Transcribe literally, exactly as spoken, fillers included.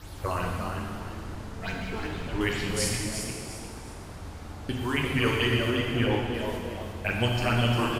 Fine, fine. Greetings. The Greenfield, Greenfield, and Montana